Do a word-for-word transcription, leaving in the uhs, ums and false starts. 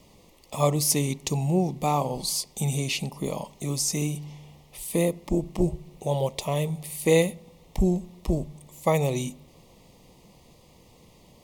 how to say to move vowels in Haitian Creole. You'll say fe pou pou. One more time, fe pou pou. Finally,